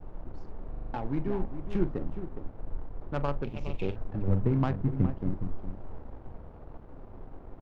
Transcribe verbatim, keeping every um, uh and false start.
Now, we do two things about the Pacific and what they might be thinking.